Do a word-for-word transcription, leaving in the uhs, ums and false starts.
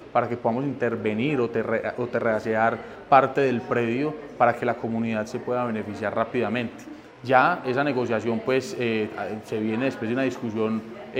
para que podamos intervenir o, terre o terracear parte del predio para que la comunidad se pueda beneficiar rápidamente. Ya esa negociación pues, eh, se viene después de una discusión